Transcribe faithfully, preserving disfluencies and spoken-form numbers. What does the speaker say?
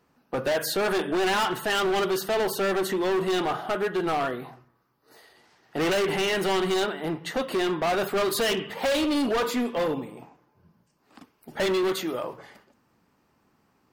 But that servant went out and found one of his fellow servants who owed him a hundred denarii. And he laid hands on him and took him by the throat, saying, Pay me what you owe me. Pay me what you owe.